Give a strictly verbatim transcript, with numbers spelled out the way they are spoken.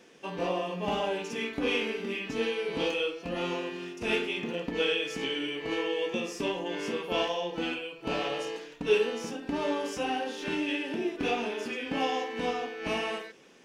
The mighty queen to her throne, taking her place to rule the souls of all who pass. Listen close as she guides you on the path.